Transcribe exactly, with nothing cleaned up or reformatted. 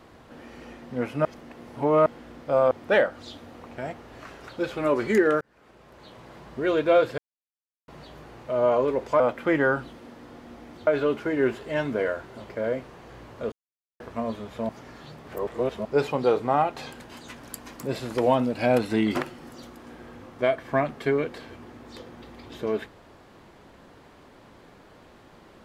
There's no well, uh, there. Okay, this one over here really does have uh, a little uh, tweeter, piezo tweeters in there. Okay, those microphones and so on. This one does not. This is the one that has the that front to it, so it's